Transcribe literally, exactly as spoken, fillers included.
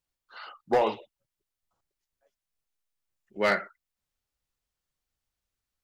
Bon, ouais.